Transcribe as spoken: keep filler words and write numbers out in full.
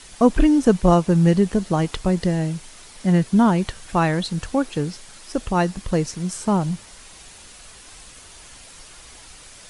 Openings above emitted the light by day, and at night fires and torches supplied the place of the sun.